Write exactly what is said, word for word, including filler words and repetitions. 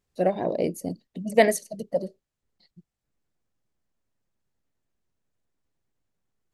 بصراحة أوقات يعني بالنسبة للناس اللي بتحب التاريخ.